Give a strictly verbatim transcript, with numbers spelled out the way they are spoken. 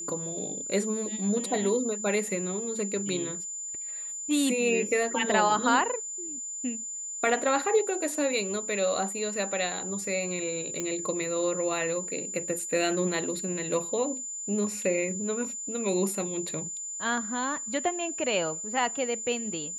como es mu- mucha Ujú, luz, me parece, ¿no? No sé qué sí. opinas. Sí, Sí, pues queda para como, trabajar. no, para trabajar yo creo que está bien, ¿no? Pero así, o sea, para, no sé, en el, en el comedor o algo que, que te esté dando una luz en el ojo, no sé, no me, no me gusta mucho. Ajá, yo también creo, o sea, que depende.